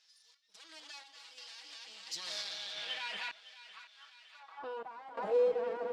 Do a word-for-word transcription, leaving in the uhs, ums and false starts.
Vrindavan